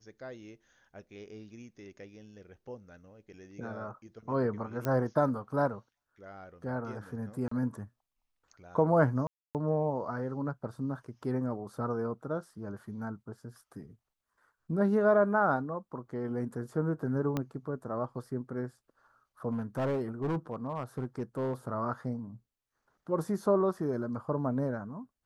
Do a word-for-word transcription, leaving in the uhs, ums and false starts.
se calle a que él grite y que alguien le responda, ¿no? Y que le diga, Claro. ¿y tú a mí por Oye, qué me ¿por qué estás dices? gritando? Claro, Claro, ¿me claro, entiendes, no? definitivamente. Claro, ¿Cómo es, no? Como hay algunas personas que quieren abusar de otras y al final, pues, este, no es llegar a nada, ¿no? Porque la intención de tener un equipo de trabajo siempre es fomentar el grupo, ¿no? Hacer que todos trabajen por sí solos y de la mejor manera, ¿no?